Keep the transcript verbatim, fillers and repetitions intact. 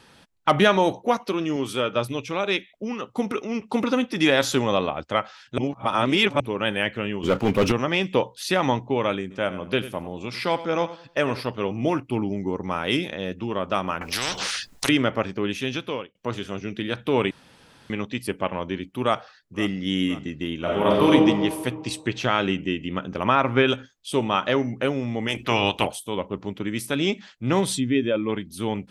Abbiamo quattro news da snocciolare, un, comp un completamente diverse una dall'altra. Amir non è neanche una news, è appunto aggiornamento. Siamo ancora all'interno del famoso sciopero. È uno sciopero molto lungo ormai, eh, dura da maggio. Prima è partito con gli sceneggiatori, poi si sono aggiunti gli attori. Le notizie parlano addirittura degli, dei, dei lavoratori, degli effetti speciali di, di, della Marvel. Insomma, è un, è un momento tosto da quel punto di vista lì. Non si vede all'orizzonte